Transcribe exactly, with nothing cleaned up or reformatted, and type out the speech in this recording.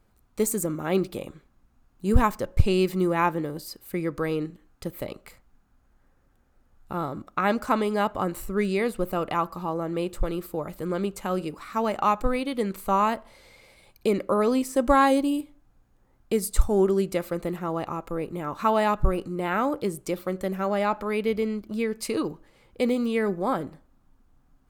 This is a mind game. You have to pave new avenues for your brain to think. Um, I'm coming up on three years without alcohol on May twenty-fourth. And let me tell you, how I operated and thought in early sobriety is totally different than how I operate now. How I operate now is different than how I operated in year two and in year one.